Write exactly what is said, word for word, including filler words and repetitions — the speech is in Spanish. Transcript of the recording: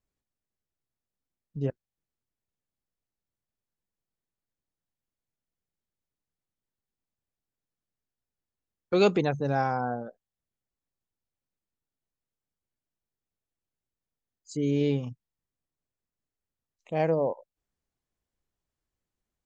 Ya. ¿Tú qué opinas de la... Sí, claro,